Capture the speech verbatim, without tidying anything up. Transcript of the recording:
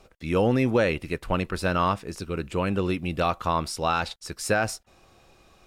The only way to get twenty percent off is to go to joindeleteme.com slash success.